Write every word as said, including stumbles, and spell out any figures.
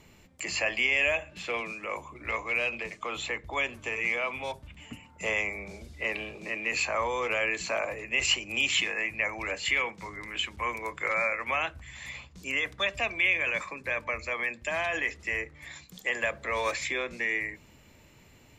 que saliera, son los, los grandes consecuentes, digamos, en, en, en esa hora, en, esa, en ese inicio de inauguración, porque me supongo que va a haber más. Y después también a la Junta Departamental, este, en la aprobación de